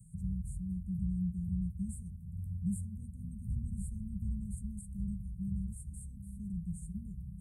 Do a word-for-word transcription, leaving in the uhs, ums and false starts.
Surat-surat dengan dari netizen disampaikan Nikita Mirzani dirinya sama sekali tak mengenal sosok Ferdy Sambo.